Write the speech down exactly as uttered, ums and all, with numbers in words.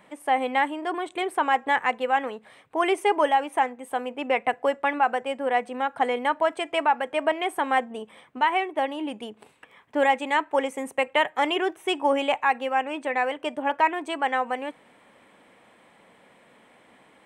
શહેરના હિન્દુ મુસ્લિમ સમાજના આગેવાનોએ પોલીસે બોલાવી શાંતિ સમિતિ બેઠક કોઈપણ બાબતે ધોરાજીમાં ખલેલ ન પહોંચે તે બાબતે બંને સમાજની બાહેંધણી લીધી. ધોરાજીના પોલીસ ઇન્સ્પેક્ટર અનિરુદ્ધસિંહ ગોહિલે આગેવાનોએ જણાવેલ કે ધોળકાનો જે બનાવ બન્યો